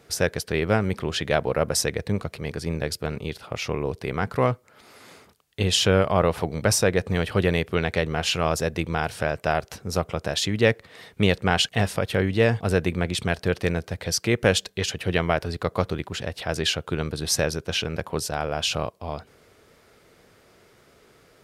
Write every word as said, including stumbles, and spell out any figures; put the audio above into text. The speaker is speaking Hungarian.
szerkesztőjével, Miklósi Gáborral beszélgetünk, aki még az Indexben írt hasonló témákról, és arról fogunk beszélgetni, hogy hogyan épülnek egymásra az eddig már feltárt zaklatási ügyek, miért más F-atya ügye az eddig megismert történetekhez képest, és hogy hogyan változik a katolikus egyház és a különböző szerzetes rendek hozzáállása a